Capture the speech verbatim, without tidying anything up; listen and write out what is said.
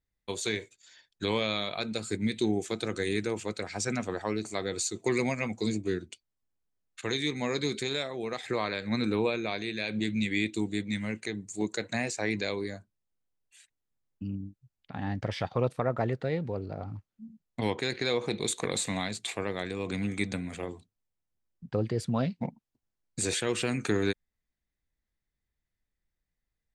توصية، اللي هو أدى خدمته فترة جيدة وفترة حسنة فبيحاول يطلع بيها، بس كل مرة ما كانوش بيرضوا. فراديو المرة دي وطلع وراح له على العنوان اللي هو قال عليه، لقى بيبني بيته وبيبني مركب، وكانت نهاية سعيدة أوي يعني. مم. يعني ترشحه له اتفرج عليه طيب ولا؟ هو كده كده واخد أوسكار أصلا، عايز تتفرج عليه، هو جميل جدا ما شاء الله. انت قلت اسمه ايه؟ ذا شاوشانك.